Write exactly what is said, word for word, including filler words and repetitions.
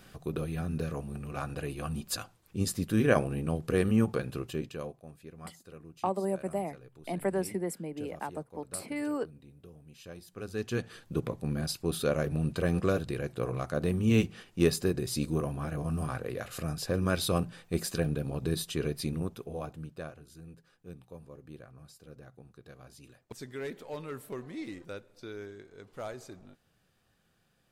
cu doi ani de românul Andrei Ionița. Instituirea unui nou premiu pentru cei ce au confirmat strălucit all the way over there. And for those who this may be applicable to, din două mii șaisprezece, după cum mi-a spus Raimund Tränkler, directorul Academiei, este desigur o mare onoare, iar Frans Helmerson, extrem de modest și reținut, o admitea râzând în convorbirea noastră de acum câteva zile. It's a great honor for me that uh, prize in